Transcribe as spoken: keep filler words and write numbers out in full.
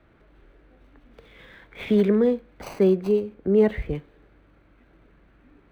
фильмы с эдди мерфи